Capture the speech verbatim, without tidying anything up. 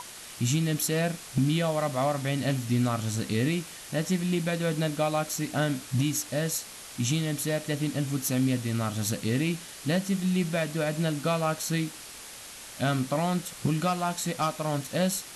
يجينا بسعر مية وربعة وربعين ألف دينار جزائري. الهاتف اللي بعدو عندنا الجالاكسي ام عشرة اس يجينا بسعر ثلاثين ألف وتسعمية دينار جزائري. الهاتف اللي بعدو عندنا الجالاكسي ام ثلاثين والجالاكسي ا ثلاثين اس